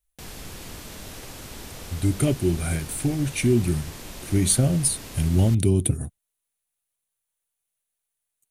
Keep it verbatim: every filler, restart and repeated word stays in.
The couple had four children, three sons and one daughter.